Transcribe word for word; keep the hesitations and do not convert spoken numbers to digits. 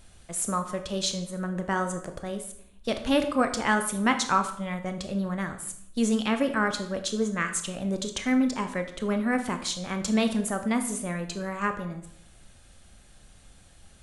A small flirtations among the belles of the place, yet paid court to Elsie much oftener than to anyone else, using every art of which he was master in the determined effort to win her affection and to make himself necessary to her happiness.